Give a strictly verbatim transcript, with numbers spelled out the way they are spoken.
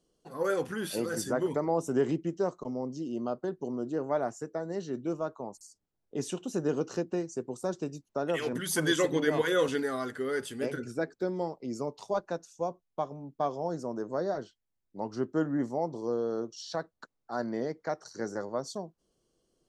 Ah ouais, en plus, ouais, c'est beau. Exactement, c'est des repeaters, comme on dit. Ils m'appellent pour me dire, voilà, cette année, j'ai deux vacances. Et surtout, c'est des retraités. C'est pour ça que je t'ai dit tout à l'heure, Et en j'aime plus, trop c'est les des gens qui ont des seniors. moyens en général, quoi. Ouais, tu m'étonnes. Exactement. Ils ont trois, quatre fois par, par an, ils ont des voyages. Donc, je peux lui vendre euh, chaque année quatre réservations.